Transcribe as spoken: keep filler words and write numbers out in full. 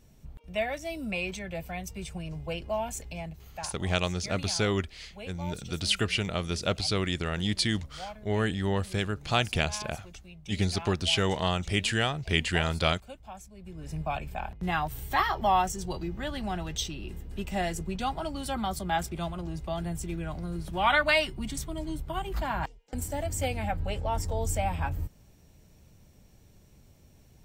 There is a major difference between weight loss and fat loss that we had on this episode in the description of this episode, either on YouTube or your favorite podcast app. You can support the show on Patreon, patreon dot com. Could possibly be losing body fat. Now, fat loss is what we really want to achieve, because we don't want to lose our muscle mass, we don't want to lose bone density, we don't lose water weight, we just want to lose body fat. Instead of saying I have weight loss goals, say I have